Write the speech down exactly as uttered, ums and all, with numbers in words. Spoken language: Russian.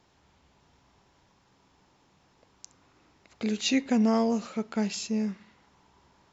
включи канал хакасия